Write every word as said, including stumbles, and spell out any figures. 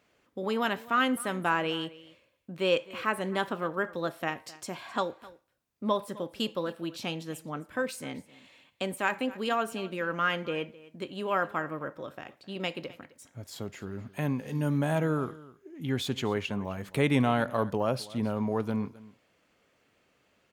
Well, we want to find somebody that has enough of a ripple effect to help multiple people if we change this one person. And so I think we always need to be reminded that you are a part of a ripple effect. You make a difference. That's so true. And no matter your situation in life, Katie and I are blessed, you know, more than